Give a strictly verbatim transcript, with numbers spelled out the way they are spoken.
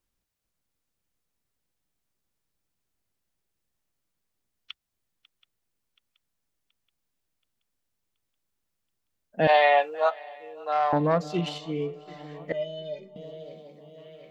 É, não, não, não assisti.